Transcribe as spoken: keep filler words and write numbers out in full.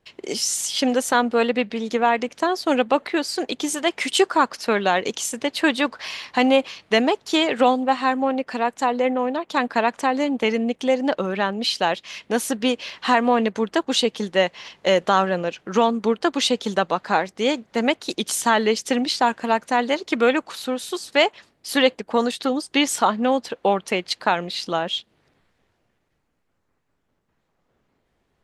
Şimdi sen böyle bir bilgi verdikten sonra bakıyorsun ikisi de küçük aktörler, ikisi de çocuk. Hani demek ki Ron ve Hermione karakterlerini oynarken karakterlerin derinliklerini öğrenmişler. Nasıl bir Hermione burada bu şekilde e, davranır, Ron burada bu şekilde bakar diye. Demek ki içselleştirmişler karakterleri ki böyle kusursuz ve sürekli konuştuğumuz bir sahne ort- ortaya çıkarmışlar.